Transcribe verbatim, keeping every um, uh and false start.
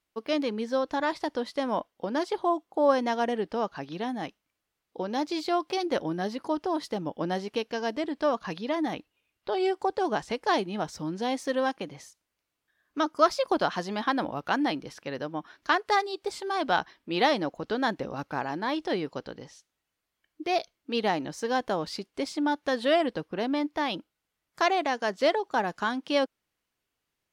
苔で水を垂らしたとしても同じ方向へ流れるとは限らない。同じ条件で同じことをしても同じ結果が出るとは限らないということが世界には存在するわけです。まあ詳しいことははじめはなもわかんないんですけれども、簡単に言ってしまえば未来のことなんてわからないということです。で、未来の姿を知ってしまったジョエルとクレメンタイン。彼らがゼロから関係を